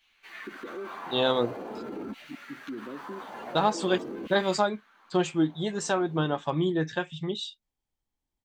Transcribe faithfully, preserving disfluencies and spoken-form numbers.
Ja, Mann. Da hast du recht. Kann ich was sagen? Zum Beispiel jedes Jahr mit meiner Familie treffe ich mich